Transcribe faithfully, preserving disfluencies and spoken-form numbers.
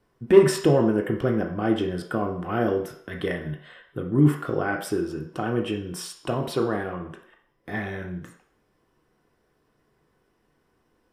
Big storm, and they're complaining that Maijin has gone wild again. The roof collapses, and Daimajin stomps around, and